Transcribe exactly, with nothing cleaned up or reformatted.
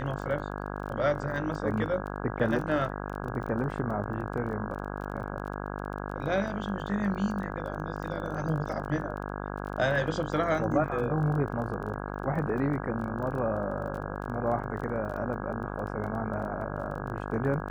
وفراخ، ابقى قاعد زهقان مثلا كده ان تتكلم احنا ما تتكلمش مع فيجيتيريان بقى. لا لا يا باشا، مش دنيا مين يا جدع الناس دي، لا لا انا بتعب منها. انا يا باشا بصراحه عندي والله عندهم وجهة نظر برضه. واحد قريبي كان مرة مرة واحدة كده قلب قال لي خلاص يا جماعة أنا فيجيتيريان،